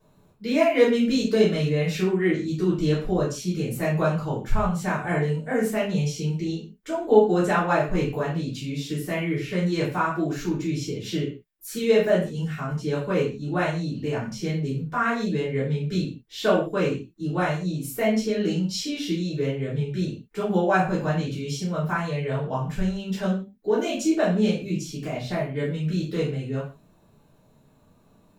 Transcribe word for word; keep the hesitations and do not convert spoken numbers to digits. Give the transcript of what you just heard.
离岸人民币对美元十五日一度跌破 七点三 关口，创下二零二三年新低。中国国家外汇管理局十三日深夜发布数据显示，七月份银行结汇一万亿两千零八亿元人民币，售汇一万亿三千零七十亿元人民币。中国外汇管理局新闻发言人王春英称，国内基本面预期改善，人民币对美元